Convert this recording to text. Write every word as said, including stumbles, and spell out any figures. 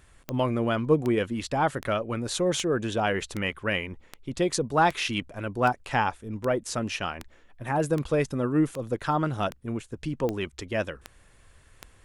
Among the Wambugwe of East Africa, when the sorcerer desires to make rain, he takes a black sheep and a black calf in bright sunshine, and has them placed on the roof of the common hut in which the people live together.